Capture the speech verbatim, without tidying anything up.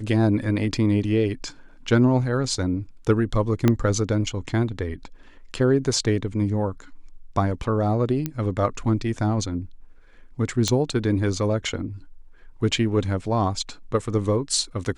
Again, in eighteen eighty-eight, General Harrison, the Republican presidential candidate, carried the state of New York by a plurality of about twenty thousand, which resulted in his election, which he would have lost but for the votes of the